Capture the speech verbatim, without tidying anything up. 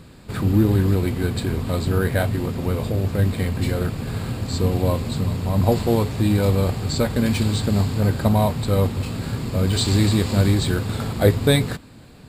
Really, really good too. I was very happy with the way the whole thing came together. So, uh, so I'm hopeful that the, uh, the the second engine is going to going to come out uh, uh, just as easy, if not easier. I think